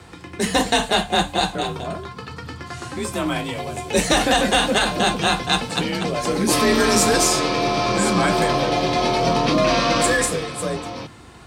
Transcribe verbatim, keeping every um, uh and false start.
Whose dumb idea was this? So whose favorite is this? This is my favorite. Seriously, it's like...